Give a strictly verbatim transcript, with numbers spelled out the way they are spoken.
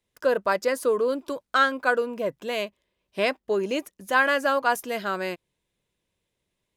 करपाचें सोडून तूं आंग काडून घेतलें हें पयलींच जाणा जावंक आसलें हावें.